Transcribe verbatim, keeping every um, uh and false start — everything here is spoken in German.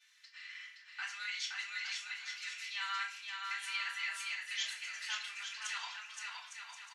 Also ich bin ich bin ja ja sehr sehr sehr sehr sehr. Das muss ja auch muss ja auch